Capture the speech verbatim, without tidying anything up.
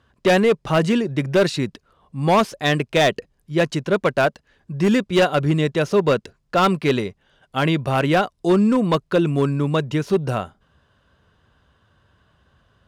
त्याने फाजिल दिग्दर्शित MOS and cat या चित्रपटात दिलीप या अभिनेत्यासोबत काम केले आणि भार्या ओन्नू मक्कल मोन्नूमध्ये सुद्धा.